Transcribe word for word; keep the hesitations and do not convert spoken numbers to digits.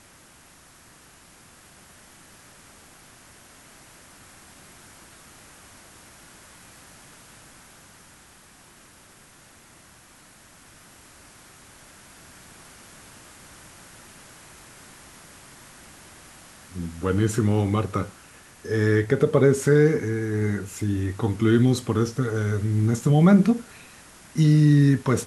Buenísimo, Marta. Eh, ¿qué te parece eh, si concluimos por este, en este momento? Y pues